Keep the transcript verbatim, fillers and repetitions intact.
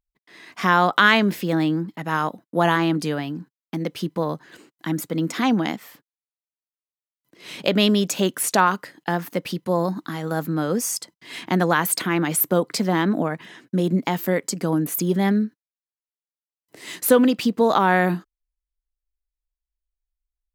how I'm feeling about what I am doing and the people I'm spending time with. It made me take stock of the people I love most and the last time I spoke to them or made an effort to go and see them. So many people are